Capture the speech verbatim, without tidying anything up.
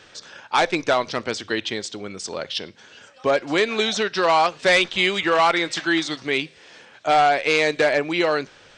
I think Donald Trump has a great chance to win this election. But win, lose, or draw, thank you. Your audience agrees with me. Uh, and, uh, and we are in